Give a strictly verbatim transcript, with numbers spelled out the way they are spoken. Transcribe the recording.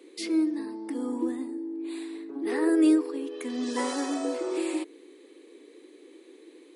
是那个吻，那年会更冷。